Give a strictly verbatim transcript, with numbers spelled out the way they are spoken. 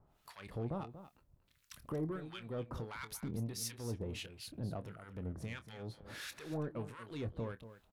quite hold up. Graeber and Wingrove collapsed the Indus civilizations and other urban examples that weren't overtly authoritarian